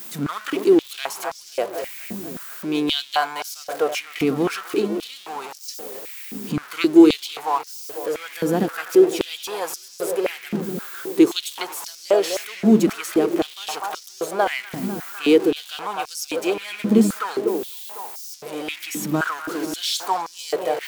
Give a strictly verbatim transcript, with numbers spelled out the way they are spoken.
внутренней власти амулета. Меня данный фактор тревожит и интригует. Интригует его. Златозар охватил чародея взглядом. Ты хоть представляешь, что будет, если о пропаже кто-то узнает? И это накануне возведения на престол. Великий Сварог, за что мне это?